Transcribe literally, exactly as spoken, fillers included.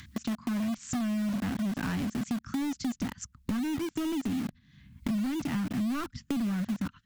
Mister Cordy smiled about his eyes as he closed his desk, ordered his limousine, and went out and locked the door of his office.